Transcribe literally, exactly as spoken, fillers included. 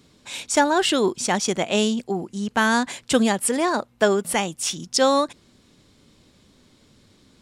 小老鼠小写的 A 五一八，重要资料都在其中。